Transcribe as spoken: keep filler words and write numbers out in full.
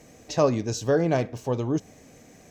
tell you, this very night before the rooster